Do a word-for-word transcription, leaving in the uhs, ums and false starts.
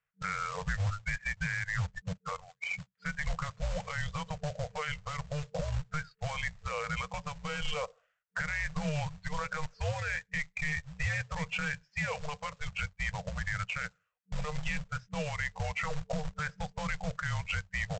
Avevamo desiderio di buttarci. Se dico che tu hai usato poco fa il verbo contestualizzare, la cosa bella, credo, di una canzone è che dietro c'è sia una parte oggettiva, come dire, c'è un ambiente storico, c'è un contesto storico che è oggettivo.